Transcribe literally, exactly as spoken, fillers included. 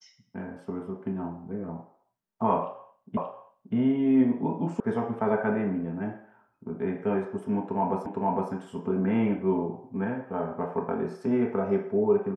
É, sobre a sua opinião, legal. Ó, e o, o pessoal que faz academia, né? Então eles costumam tomar bastante, tomar bastante suplemento, né? Para fortalecer, para repor aquilo